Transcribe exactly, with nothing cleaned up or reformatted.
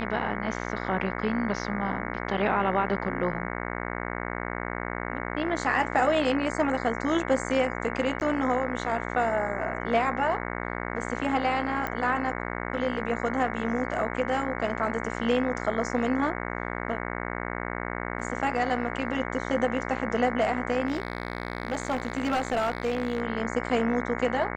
في بقى ناس خارقين بس هما بيتريقوا على بعض كلهم. دي مش عارفة قوي لاني لسه ما دخلتوش، بس هي فكرته ان هو مش عارفة لعبة بس فيها لعنة لعنة كل اللي بياخدها بيموت او كده، وكانت عند طفلين وتخلصوا منها، بس فجأة لما كبر الطفل ده بيفتح الدولاب لقاها تاني، بس وهتبتدي بقى صراعات تاني واللي يمسكها يموت وكده.